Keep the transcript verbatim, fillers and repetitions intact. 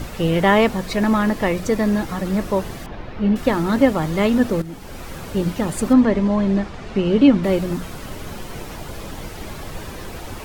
കേടായ ഭക്ഷണമാണ് കഴിച്ചതെന്ന് അറിഞ്ഞപ്പോൾ എനിക്ക് ആകെ വല്ലായ്മ തോന്നി. എനിക്ക് അസുഖം വരുമോ എന്ന് പേടിയുണ്ടായിരുന്നു.